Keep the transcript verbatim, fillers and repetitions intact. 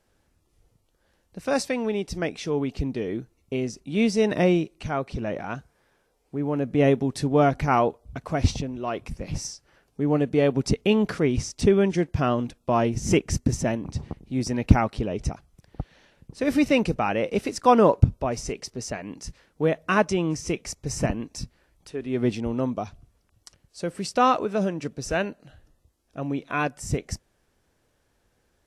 The first thing we need to make sure we can do is, using a calculator, we want to be able to work out a question like this. We want to be able to increase two hundred pounds by six percent using a calculator. So if we think about it, if it's gone up by six percent, we're adding six percent to the original number. So if we start with one hundred percent and we add six percent,